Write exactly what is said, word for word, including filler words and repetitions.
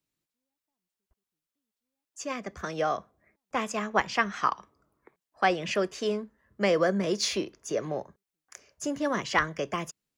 亲爱的朋友，大家晚上好，欢迎收听美文美曲节目。今天晚上给大家